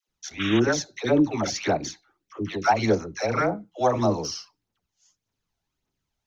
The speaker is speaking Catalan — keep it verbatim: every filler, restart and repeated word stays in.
Els lliures eren comerciants, propietaris de terra o armadors.